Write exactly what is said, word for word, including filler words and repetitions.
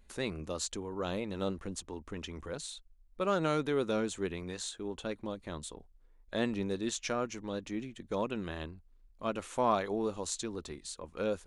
thing thus to arraign an unprincipled printing press, but I know there are those reading this who will take my counsel, and in the discharge of my duty to God and man, I defy all the hostilities of earth